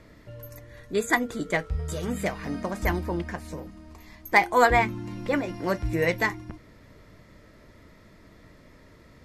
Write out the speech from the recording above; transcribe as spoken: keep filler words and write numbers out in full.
你身體就減少很多傷風咳嗽。第二咧，因為我覺得